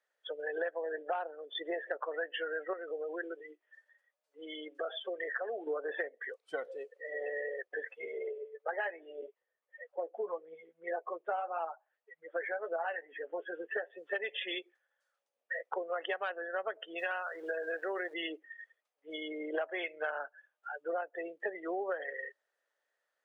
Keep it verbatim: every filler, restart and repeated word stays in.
insomma, nell'epoca del V A R non si riesca a correggere un errore come quello di, di Bastoni e Calulu, ad esempio. Certo. Eh, perché magari qualcuno mi, mi raccontava e mi faceva notare, dice, fosse successo in Serie C, eh, con una chiamata di una panchina, il, l'errore di, di La Penna durante l'Inter Juve